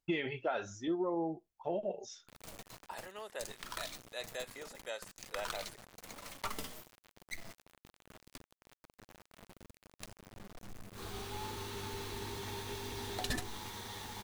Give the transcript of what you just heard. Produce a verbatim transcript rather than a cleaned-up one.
Yeah, he got zero calls. I don't know what that is. That, that, that feels like that's, that has to...